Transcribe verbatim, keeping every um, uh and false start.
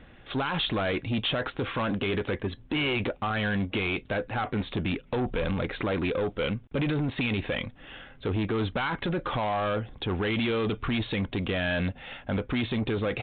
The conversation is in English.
flashlight, he checks the front gate. It's like this big iron gate that happens to be open, like slightly open, but he doesn't see anything. So he goes back to the car to radio the precinct again, and the precinct is like,